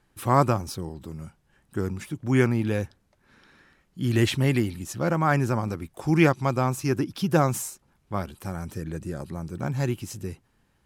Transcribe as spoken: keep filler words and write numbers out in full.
fa dansı olduğunu görmüştük. Bu yanıyla iyileşmeyle ilgisi var ama aynı zamanda bir kur yapma dansı ya da iki dans var, tarantella diye adlandırılan. Her ikisi de